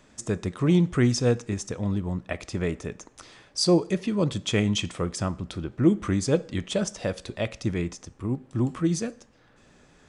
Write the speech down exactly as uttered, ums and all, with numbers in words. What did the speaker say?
that the green preset is the only one activated. So if you want to change it, for example, to the blue preset, you just have to activate the blue, blue preset.